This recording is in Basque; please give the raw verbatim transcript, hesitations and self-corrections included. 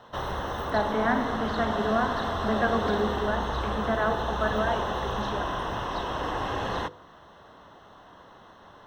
Tartean, esan giroa, bertako produktua, egitarau, oparoa eta